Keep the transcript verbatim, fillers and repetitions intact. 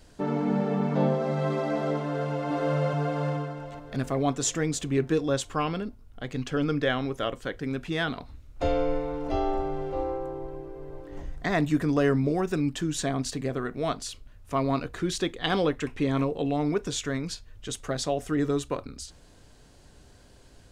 And if I want the strings to be a bit less prominent, I can turn them down without affecting the piano. And you can layer more than two sounds together at once. If I want acoustic and electric piano along with the strings, just press all three of those buttons.